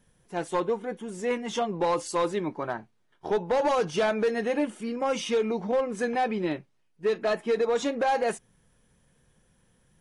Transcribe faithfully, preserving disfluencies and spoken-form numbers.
تصادف رو تو ذهنشان بازسازی میکنن. خب بابا جنبه نداره فیلم های شرلوک هولمز نبینن. دقت کرده باشین بعد از